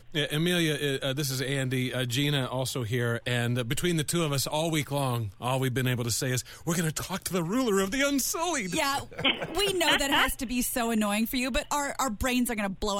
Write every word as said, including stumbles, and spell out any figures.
Yeah, Amelia, uh, this is Andy, uh, Gina also here, and uh, between the two of us all week long, all we've been able to say is, we're going to talk to the ruler of the Unsullied. Yeah, we know that has to be so annoying for you, but our, our brains are going to blow